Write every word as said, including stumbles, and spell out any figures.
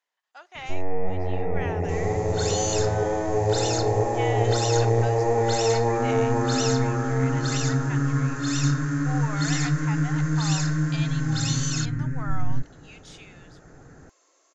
Okay, would you rather get a postcard every day from a stranger in a different country, or a ten minute call with anyone in the world you choose?